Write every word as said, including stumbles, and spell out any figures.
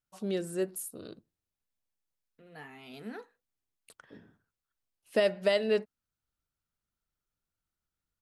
auf mir sitzen? Nein. Verwendet